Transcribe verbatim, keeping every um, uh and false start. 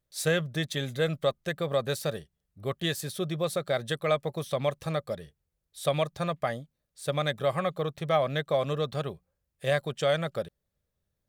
Save ଦି children ପ୍ରତ୍ୟେକ ପ୍ରଦେଶରେ ଗୋଟିଏ ଶିଶୁ ଦିବସ କାର୍ଯ୍ୟକଳାପକୁ ସମର୍ଥନ କରେ । ସମର୍ଥନ ପାଇଁ ସେମାନେ ଗ୍ରହଣ କରୁଥିବା ଅନେକ ଅନୁରୋଧରୁ ଏହାକୁ ଚୟନ କରେ ।